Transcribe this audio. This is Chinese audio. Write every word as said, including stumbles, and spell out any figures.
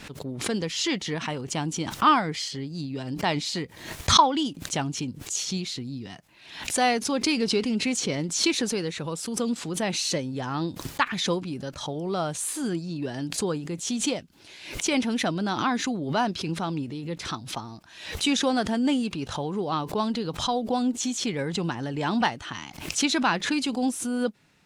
股份的市值还有将近二十亿元，但是套利将近七十亿元。在做这个决定之前，七十岁的时候，苏增福在沈阳大手笔的投了四亿元做一个基建，建成什么呢？二十五万平方米的一个厂房。据说呢，他那一笔投入啊，光这个抛光机器人就买了两百台。其实把炊具公司